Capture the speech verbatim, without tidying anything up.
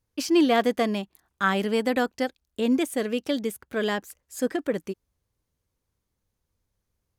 ഷനില്ലാതെ തന്നെ ആയുർവേദ ഡോക്ടർ എൻറെ cervical disk prolapse സുഖപ്പെടുത്തി.